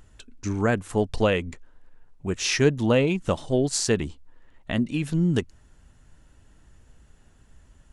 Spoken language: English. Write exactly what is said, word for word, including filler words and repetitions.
dreadful plague, which should lay the whole city, and even the